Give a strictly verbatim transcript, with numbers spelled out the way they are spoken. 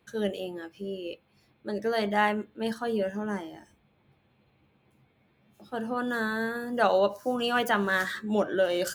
คืนเองอะพี่มันก็เลยได้ไม่ค่อยเยอะเท่าไหร่อะขอโทษนะเดี๋ยวพรุ่งนี้อ้อยจะมาหมดเลย